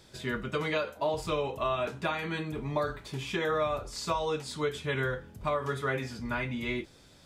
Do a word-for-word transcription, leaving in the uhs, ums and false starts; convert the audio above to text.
Here, but then we got also uh, Diamond Mark Teixeira, solid switch hitter. Power versus righties is ninety-eight.